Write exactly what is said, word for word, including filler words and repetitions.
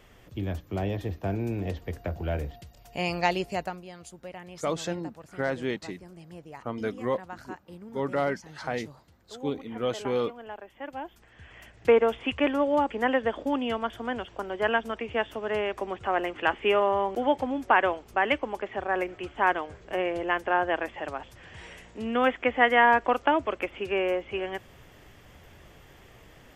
y las playas están espectaculares. En Galicia también superan ese noventa por ciento de ocupación de media. From the Gro- Goddard High School in Roswell. En las reservas, pero sí que luego a finales de junio más o menos, cuando ya las noticias sobre cómo estaba la inflación, hubo como un parón, ¿vale? Como que se ralentizaron eh, la entrada de reservas. No es que se haya cortado porque sigue siguen